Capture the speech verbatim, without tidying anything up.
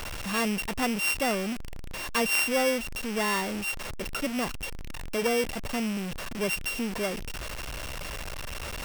upon, upon the stone. I strove to rise, but could not. The weight upon me was too great.